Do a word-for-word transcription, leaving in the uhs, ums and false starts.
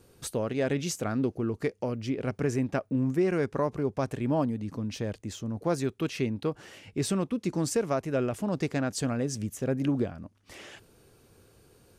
storia registrando quello che oggi rappresenta un vero e proprio patrimonio di concerti. Sono quasi ottocento e sono tutti conservati dalla Fonoteca Nazionale Svizzera di Lugano.